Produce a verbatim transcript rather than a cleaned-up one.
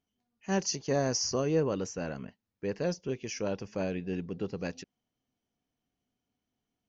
هرچی که از سایه بالا سرمه. بهتر از توئه که شوهرتو فراری داری با دوتا بچه